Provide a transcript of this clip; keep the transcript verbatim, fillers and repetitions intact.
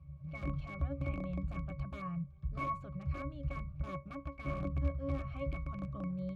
การ Carer Payment จากรัฐบาลล่าสุดนะคะมีการปรับมาตรการเพื่อเอื้อให้กับคนกลุ่มนี้